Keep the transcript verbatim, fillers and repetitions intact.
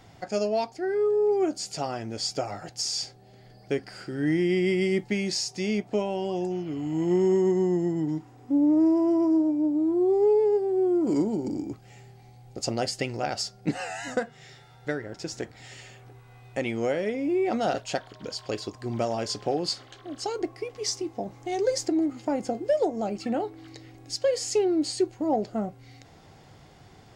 After the walkthrough, it's time to start. The creepy steeple. Ooh, ooh, ooh. That's some nice stained glass. Very artistic. Anyway, I'm gonna check this place with Goombella, I suppose. Inside the creepy steeple. At least the moon provides a little light, you know? This place seems super old, huh?